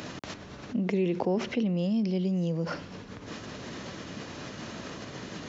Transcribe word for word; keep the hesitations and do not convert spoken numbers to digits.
грильков пельмени для ленивых